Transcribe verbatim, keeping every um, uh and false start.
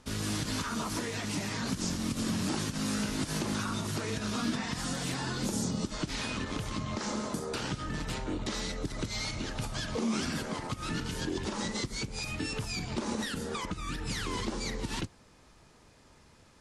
I'm afraid I can't. I'm afraid of Americans.